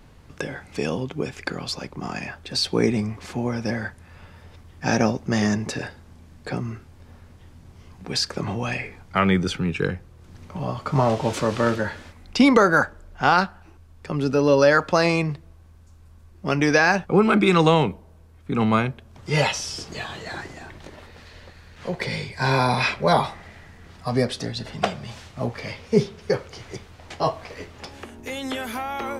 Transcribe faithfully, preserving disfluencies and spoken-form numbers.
They're filled with girls like Maya, just waiting for their adult man to come whisk them away. I don't need this from you, Jerry. Well, come on, we'll go for a burger. Team burger, huh? Comes with a little airplane. Want to do that? I wouldn't mind being alone, if you don't mind. Yes, yeah, yeah, yeah. Okay, uh, well, I'll be upstairs if you need me. Okay, okay, okay. In your heart.